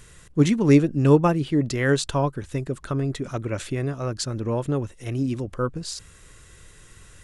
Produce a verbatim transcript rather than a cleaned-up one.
Would you believe it? Nobody here dares talk or think of coming to Agrafena Alexandrovna with any evil purpose.